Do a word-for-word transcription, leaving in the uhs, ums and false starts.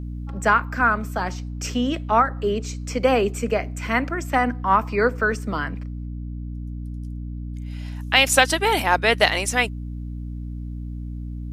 dot com slash T R H today to get ten percent off your first month. I have such a bad habit that anytime I